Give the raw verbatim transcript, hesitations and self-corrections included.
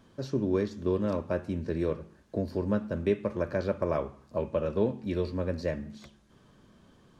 A sud-oest dóna al pati interior, conformat també per la casa palau, el parador i dos magatzems.